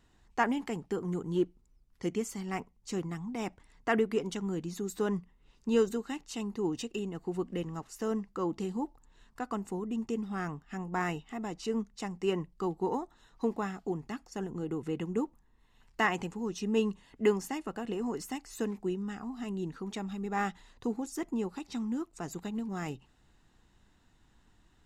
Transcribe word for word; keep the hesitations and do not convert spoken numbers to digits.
tạo nên cảnh tượng nhộn nhịp. Thời tiết se lạnh, trời nắng đẹp, tạo điều kiện cho người đi du xuân. Nhiều du khách tranh thủ check-in ở khu vực đền Ngọc Sơn, cầu Thê Húc, các con phố Đinh Tiên Hoàng, Hàng Bài, Hai Bà Trưng, Tràng Tiền, cầu Gỗ hôm qua ùn tắc do lượng người đổ về đông đúc. Tại thành phố Hồ Chí Minh, đường sách và các lễ hội sách Xuân Quý Mão hai không hai ba thu hút rất nhiều khách trong nước và du khách nước ngoài.